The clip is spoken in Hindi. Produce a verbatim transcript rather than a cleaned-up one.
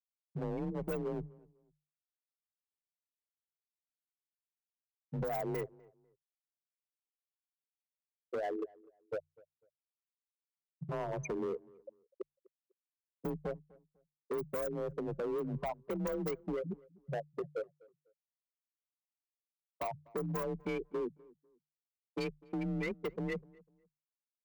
बयालीस बयालीस हाँ चलिए ठीक है। एक और मेरे को बताइए, बास्केटबॉल देखिए, बास्केटबॉल बास्केटबॉल के एक एक टीम में कितने